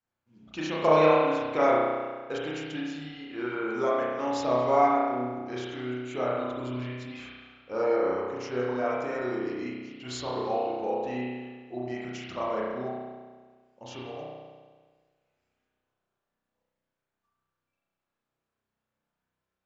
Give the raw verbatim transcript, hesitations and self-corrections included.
Question carrière musicale. Est-ce que tu te dis euh, là maintenant ça va ou est-ce que tu as d'autres objectifs euh, que tu aimerais atteindre et, et qui te semblent hors de portée ou bien que tu travailles pour en ce moment?